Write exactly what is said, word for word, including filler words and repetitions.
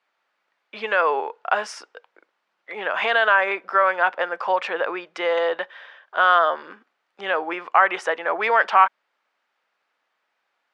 you know, us, you know, Hannah and I growing up in the culture that we did, um, you know, we've already said, you know, we weren't talking